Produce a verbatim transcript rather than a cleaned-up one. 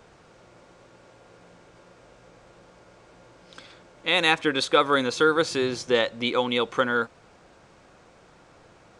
And after discovering the services that the O'Neill printer